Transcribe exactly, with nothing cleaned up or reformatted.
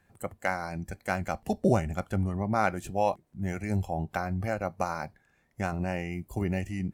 กับการจัดการกับผู้ป่วยนะครับจำนวนมากๆโดยเฉพาะในเรื่องของการแพร่ระบาดอย่างในโควิด สิบเก้า